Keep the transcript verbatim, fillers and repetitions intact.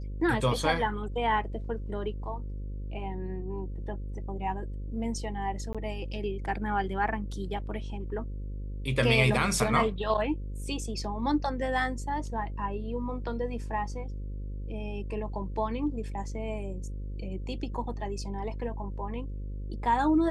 No, Entonces, es que si hablamos de arte folclórico, eh, te, te podría mencionar sobre el Carnaval de Barranquilla, por ejemplo, y también que hay lo danza, menciona el ¿no? Joe. Sí, sí, son un montón de danzas, hay hay un montón de disfraces eh, que lo componen, disfraces eh, típicos o tradicionales que lo componen, y cada uno